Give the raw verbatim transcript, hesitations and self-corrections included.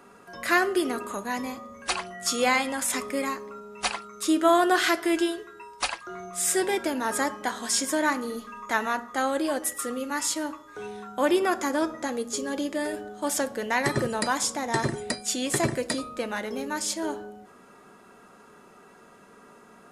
甘美の黄金、慈愛の桜、希望の白銀、すべて混ざった星空にたまった織を包みましょう。織のたどった道のり分、細く長く伸ばしたら小さく切って丸めましょう。